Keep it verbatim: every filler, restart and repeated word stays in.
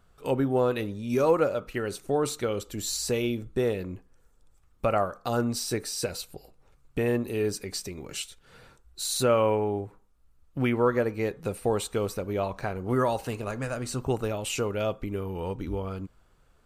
Obi-Wan and Yoda appear as Force Ghosts to save Ben, but are unsuccessful. Ben is extinguished. So we were going to get the Force Ghosts that we all kind of, we were all thinking like, man, that'd be so cool if they all showed up, you know, Obi-Wan,